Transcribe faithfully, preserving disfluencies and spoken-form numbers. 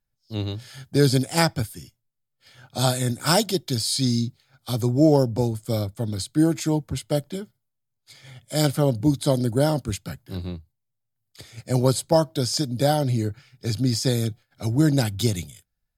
Mm-hmm. There's an apathy. Uh, and I get to see uh, the war both uh, from a spiritual perspective and from a boots-on-the-ground perspective. Mm-hmm. And what sparked us sitting down here is me saying, uh, we're not getting it.